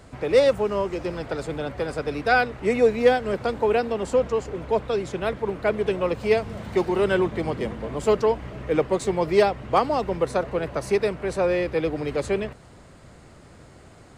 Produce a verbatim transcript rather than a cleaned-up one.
teléfono, que tiene una instalación de la antena satelital, y ellos hoy día nos están cobrando a nosotros un costo adicional por un cambio de tecnología que ocurrió en el último tiempo. Nosotros en los próximos días vamos a conversar con estas siete empresas de telecomunicaciones.